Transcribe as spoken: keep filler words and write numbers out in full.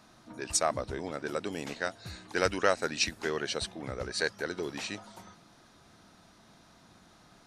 del sabato e una della domenica, della durata di cinque ore ciascuna, dalle sette alle dodici,